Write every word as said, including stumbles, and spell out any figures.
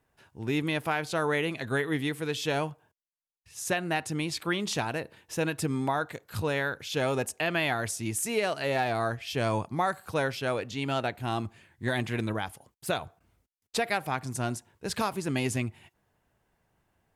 Leave me a five-star rating, a great review for the show. Send that to me, screenshot it, send it to Marc Clair Show. That's M A R C C L A I R Show, Marc Clair Show at gmail dot com. You're entered in the raffle. So check out Fox and Sons. This coffee's amazing.